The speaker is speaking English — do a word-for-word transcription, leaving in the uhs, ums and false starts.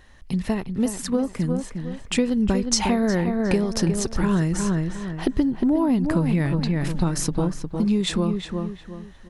In fact, Missus Wilkins, driven by terror, guilt, and surprise, had been more incoherent, if possible, than usual.